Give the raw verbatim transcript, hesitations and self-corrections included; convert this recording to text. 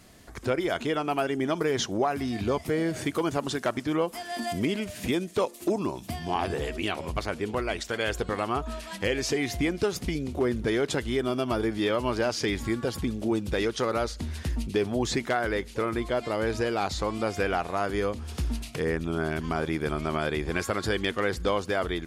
Victoria, aquí en Anda Madrid, mi nombre es Wally López y comenzamos el capítulo mil ciento uno. Madre mía, cómo pasa el tiempo en la historia de este programa. El seiscientos cincuenta y ocho aquí en Anda Madrid. Llevamos ya seiscientas cincuenta y ocho horas de música electrónica a través de las ondas de la radio en Madrid, en Onda Madrid. En esta noche de miércoles dos de abril.